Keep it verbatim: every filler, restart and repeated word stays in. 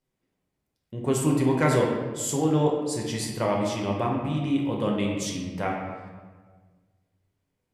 In quest'ultimo caso solo se ci si trova vicino a bambini o donne incinta.